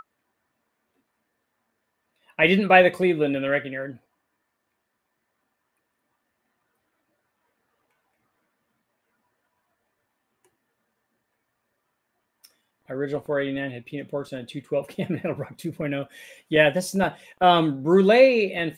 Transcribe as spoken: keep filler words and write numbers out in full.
I didn't buy the Cleveland in the Wrecking Yard. Original four eighty-nine had peanut porks and a two twelve Cam Edelbrock two point oh. Yeah, this is not um, Brule and